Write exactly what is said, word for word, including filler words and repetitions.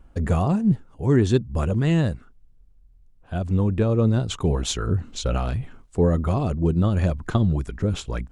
A god, or is it but a man?" "Have no doubt on that score, sir," said I, "for a god would not have come with a dress like